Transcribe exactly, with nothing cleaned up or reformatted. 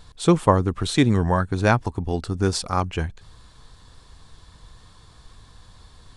So far, the preceding remark is applicable to this object.